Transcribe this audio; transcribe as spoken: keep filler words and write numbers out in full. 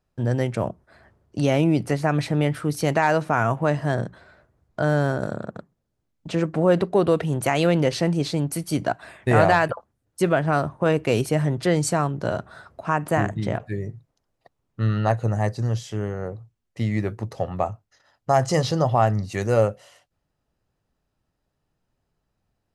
的那种言语在他们身边出现，大家都反而会很，嗯，就是不会过多评价，因为你的身体是你自己的，对呀，然后大家都基本上会给一些很正向的夸赞，这鼓励，样。对。嗯，那可能还真的是地域的不同吧。那健身的话，你觉得